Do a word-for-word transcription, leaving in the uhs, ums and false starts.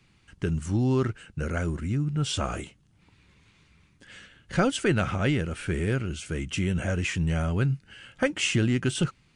den voor na rauriw na sai. Chaus fe na hai ar a fair as fe Gian Harrison Iawin, hank shilia gysach